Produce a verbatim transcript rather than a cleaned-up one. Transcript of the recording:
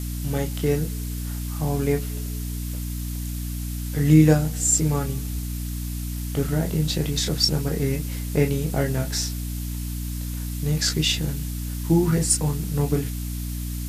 Michael Howlett, Lila Simani. The right answer is option number A, Annie Arnax. Next question. Who has won Nobel